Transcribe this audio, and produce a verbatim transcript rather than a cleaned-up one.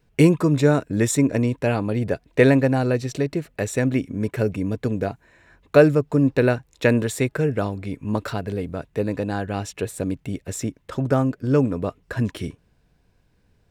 ꯏꯪ ꯀꯨꯝꯖꯥ ꯂꯤꯁꯤꯡ ꯑꯅꯤ ꯇꯔꯥꯃꯔꯤꯗ ꯇꯦꯂꯪꯒꯥꯅꯥ ꯂꯦꯖꯤꯁꯂꯦꯇꯤꯕ ꯑꯦꯁꯦꯝꯕ꯭ꯂꯤ ꯃꯤꯈꯜꯒꯤ ꯃꯇꯨꯡꯗ ꯀꯜꯚꯥꯀꯨꯟꯇꯂꯥ ꯆꯟꯗ꯭ꯔꯁꯦꯈꯔ ꯔꯥꯎꯒꯤ ꯃꯈꯥꯗ ꯂꯩꯕ ꯇꯦꯂꯪꯒꯥꯅꯥ ꯔꯥꯁꯇ꯭ꯔ ꯁꯃꯤꯇꯤ ꯑꯁꯤ ꯊꯧꯗꯥꯡ ꯂꯧꯅꯕ ꯈꯟꯈꯤ꯫